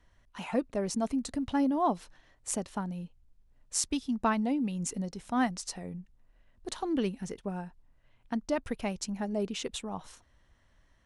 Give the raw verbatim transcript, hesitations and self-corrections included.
"I hope there is nothing to complain of," said Fanny, speaking by no means in a defiant tone, but humbly as it were, and deprecating her ladyship's wrath.